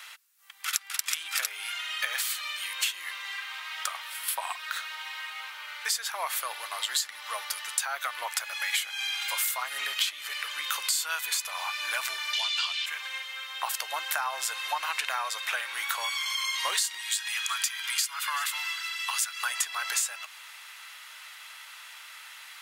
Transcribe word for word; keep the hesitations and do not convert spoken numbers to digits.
D A F U Q. The fuck? This is how I felt when I was recently robbed of the tag unlocked animation for finally achieving the Recon Service Star level one hundred. After one thousand one hundred hours of playing Recon, mostly using the M ninety-eight B sniper rifle, I was at ninety-nine percent